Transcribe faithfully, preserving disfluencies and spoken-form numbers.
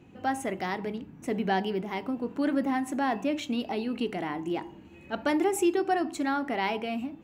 भाजपा सरकार बनी। सभी बागी विधायकों को पूर्व विधानसभा अध्यक्ष ने अयोग्य करार दिया। अब पंद्रह सीटों पर उपचुनाव कराए गए हैं।